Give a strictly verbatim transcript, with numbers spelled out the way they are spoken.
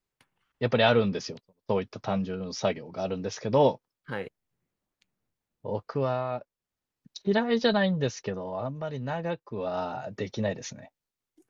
やっぱりあるんですよ。そういった単純作業があるんですけど、はい。僕は嫌いじゃないんですけど、あんまり長くはできないですね。